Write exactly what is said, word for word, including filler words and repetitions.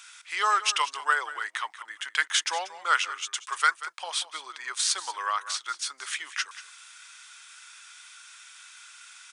He urged on the railway company to take strong measures to prevent the possibility of similar accidents in the future.